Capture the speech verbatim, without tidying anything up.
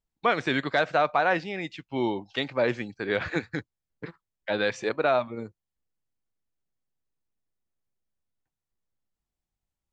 Mano, você viu que o cara tava paradinho ali, tipo, quem que vai vir, tá ligado? O cara deve ser brabo, né?